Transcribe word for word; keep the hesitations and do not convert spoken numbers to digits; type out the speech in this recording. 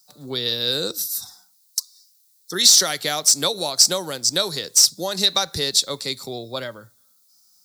with three strikeouts, no walks, no runs, no hits, one hit by pitch. Okay, cool, whatever.